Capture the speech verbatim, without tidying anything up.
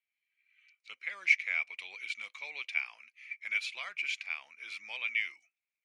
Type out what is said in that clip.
The parish capital is Nicoletown and its largest town is Molineux.